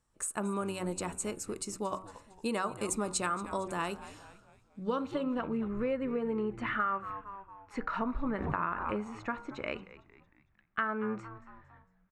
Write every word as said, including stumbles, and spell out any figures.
and money energetics, which is what, you know, it's my jam all day. One thing that we really, really need to have to complement that is a strategy. And